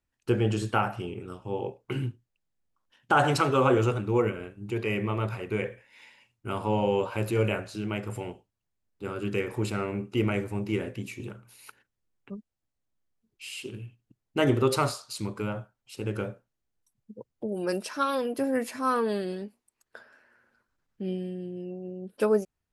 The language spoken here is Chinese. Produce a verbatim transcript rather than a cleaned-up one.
这边就是大厅，然后大厅唱歌的话，有时候很多人，你就得慢慢排队，然后还只有两只麦克风，然后就得互相递麦克风，递来递去这样。是，那你们都唱什么歌啊？谁的歌？我们唱就是唱，嗯，周慧